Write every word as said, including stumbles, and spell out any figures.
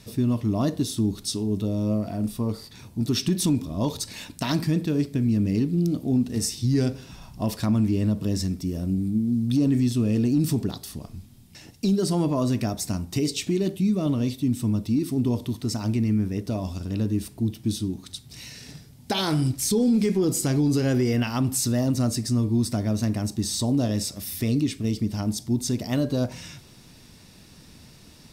für noch Leute sucht oder einfach Unterstützung braucht, dann könnt ihr euch bei mir melden und es hier auf Come on Vienna präsentieren, wie eine visuelle Infoplattform. In der Sommerpause gab es dann Testspiele, die waren recht informativ und auch durch das angenehme Wetter auch relativ gut besucht. Dann zum Geburtstag unserer Vienna am zweiundzwanzigsten August, da gab es ein ganz besonderes Fangespräch mit Hans Butzek, einer der